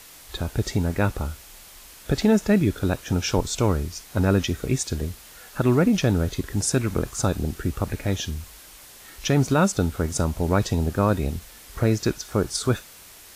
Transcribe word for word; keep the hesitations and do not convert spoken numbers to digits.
to Petina Gappa. Petina's debut collection of short stories, An Elegy for Easterly, had already generated considerable excitement pre-publication. James Lasdon, for example, writing in The Guardian, praised it for its swift